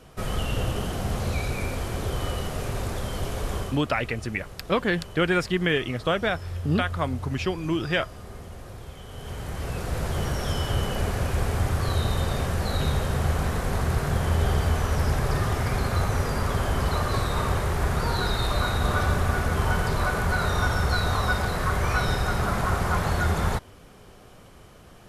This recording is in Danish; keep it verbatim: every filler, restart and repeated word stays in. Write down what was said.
Mod dig, Gantemir. Okay. Det var det, der skete med Inger Støjberg. Mm. Der kom kommissionen ud her.